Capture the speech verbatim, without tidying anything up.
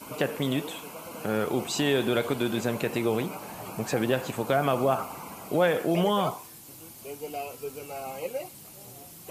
quatre minutes euh, au pied de la côte de deuxième catégorie. Donc ça veut dire qu'il faut quand même avoir, ouais, au moins